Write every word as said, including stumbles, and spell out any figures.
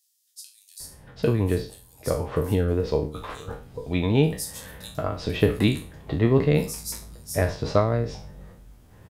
So we can just go from here. This will look for what we need. Uh, so Shift D to duplicate, S to size,